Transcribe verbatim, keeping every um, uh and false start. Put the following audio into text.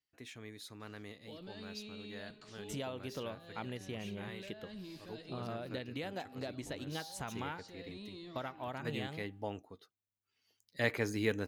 is, ami viszont már nem e-commerce, már ugye sial gitu loh amnesianya gitu. Uh, dan dia nggak nggak bisa ingat sama orang-orang yang egy bankot elkezdi hirdetni